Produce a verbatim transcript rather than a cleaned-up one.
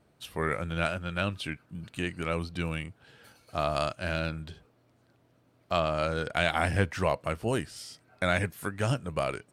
for an, an announcer gig that I was doing, uh, and uh, I, I had dropped my voice, and I had forgotten about it.